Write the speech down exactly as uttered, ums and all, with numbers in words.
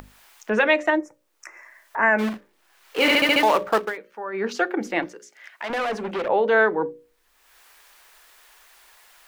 Does that make sense? Um, it is appropriate for your circumstances. I know as we get older, we're